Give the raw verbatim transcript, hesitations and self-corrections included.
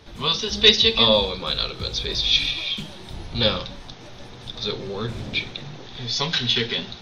Was it Space Chicken? Oh, it might not have been Space Chicken. No. Was it Ward Chicken? It was something chicken.